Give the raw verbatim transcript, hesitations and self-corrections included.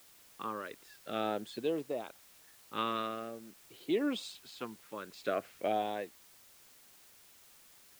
All right. Um, so there's that. Um, here's some fun stuff. Uh,